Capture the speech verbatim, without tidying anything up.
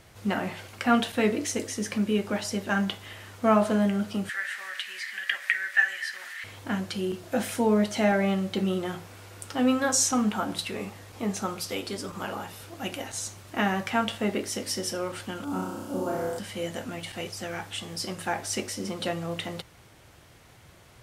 No, counterphobic sixes can be aggressive and, rather than looking for authorities, can adopt a rebellious or anti-authoritarian demeanour. I mean, that's sometimes true in some stages of my life, I guess. Uh, counterphobic sixes are often unaware of the fear that motivates their actions. In fact, sixes in general tend to